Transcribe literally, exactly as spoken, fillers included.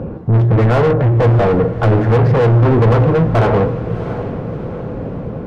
Nuestro legado es portable, a diferencia del código máquina para web.